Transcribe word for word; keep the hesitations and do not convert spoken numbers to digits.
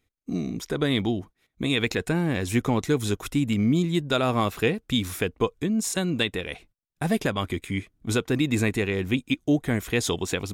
Hum, c'était bien beau. Mais avec le temps, ce vieux compte-là vous a coûté des milliers de dollars en frais, puis vous ne faites pas une scène d'intérêt. Avec la banque Q, vous obtenez des intérêts élevés et aucun frais sur vos services